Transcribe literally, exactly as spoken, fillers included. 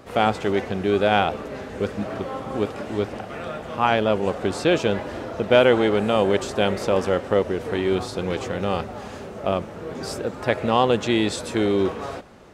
The faster we can do that with, with, with high level of precision, the better we would know which stem cells are appropriate for use and which are not. Uh, technologies to